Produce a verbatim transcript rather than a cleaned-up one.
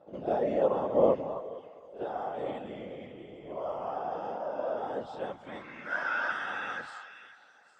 غير مرتعل وعاش في الناس